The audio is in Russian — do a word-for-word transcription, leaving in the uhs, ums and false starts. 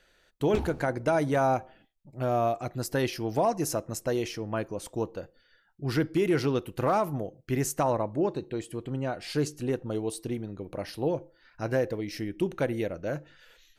Только когда я э, от настоящего Валдиса, от настоящего Майкла Скотта, уже пережил эту травму, перестал работать, то есть вот у меня шесть лет моего стриминга прошло, а до этого еще YouTube карьера, да,